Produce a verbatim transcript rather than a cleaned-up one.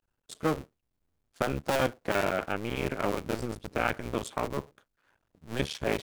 سكرام. فانت كامير او البيزنس بتاعك انت واصحابك مش